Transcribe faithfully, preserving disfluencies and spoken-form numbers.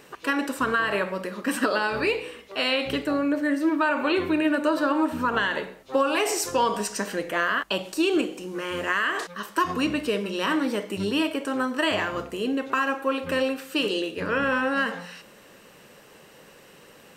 Κάνει το φανάρι από ό,τι έχω καταλάβει ε, και τον ευχαριστούμε πάρα πολύ που είναι ένα τόσο όμορφο φανάρι. Πολλές οι σπόντες ξαφνικά. Εκείνη τη μέρα αυτά που είπε και ο Εμιλιάνο για τη Λία και τον Ανδρέα, ότι είναι πάρα πολύ καλοί φίλοι και...